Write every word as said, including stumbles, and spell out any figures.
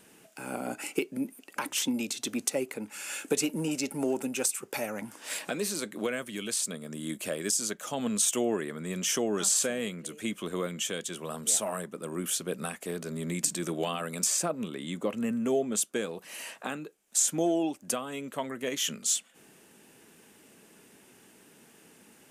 Uh, it action needed to be taken, but it needed more than just repairing. And this is, a, wherever you're listening in the U K, this is a common story. I mean, the insurers Absolutely. saying to people who own churches, well, I'm yeah. sorry, but the roof's a bit knackered and you need to do the wiring. And suddenly you've got an enormous bill and small, dying congregations.